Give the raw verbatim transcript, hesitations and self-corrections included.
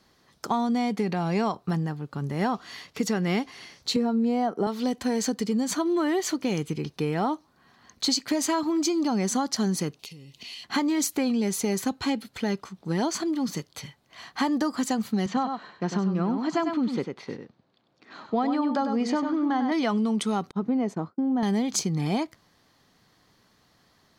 꺼내들어요 만나볼 건데요. 그 전에 주현미의 러브레터에서 드리는 선물 소개해드릴게요. 주식회사 홍진경에서 전세트, 한일 스테인레스에서 파이브 플라이 쿡웨어 삼 종 세트, 한독 화장품에서 여성용 화장품 세트, 원용덕 의성 흑마늘 영농조합 법인에서 흑마늘 진액,